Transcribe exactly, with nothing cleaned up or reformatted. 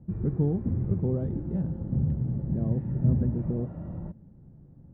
We're cool. We're cool, right? Yeah. No, I don't think we're cool.